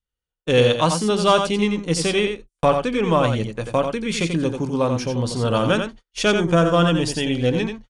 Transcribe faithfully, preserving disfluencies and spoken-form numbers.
Ee, aslında Zati'nin eseri farklı bir mahiyette, farklı bir şekilde kurgulanmış olmasına rağmen Şem-i Pervane mesnevilerinin